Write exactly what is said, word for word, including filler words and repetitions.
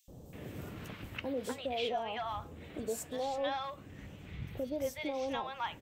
I need to, I need show, to show y'all the, the snow. Because it is snowing, snowing like